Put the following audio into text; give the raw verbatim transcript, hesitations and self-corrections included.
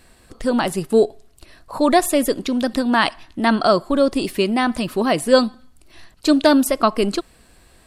thương mại dịch vụ. Khu đất xây dựng trung tâm thương mại nằm ở khu đô thị phía nam thành phố Hải Dương. Trung tâm sẽ có kiến trúc